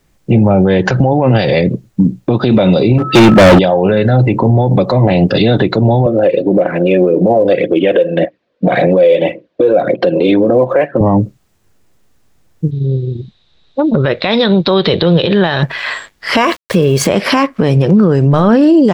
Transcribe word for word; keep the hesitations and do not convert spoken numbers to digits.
Nhưng mà về các mối quan hệ, đôi khi bà nghĩ khi bà giàu lên đó thì có mối, bà có ngàn tỷ đó, thì có mối quan hệ của bà như về mối quan hệ về gia đình này, bạn bè này, với lại tình yêu nó có khác hơn không? Ừm, Nếu mà về cá nhân tôi thì tôi nghĩ là khác thì sẽ khác về những người mới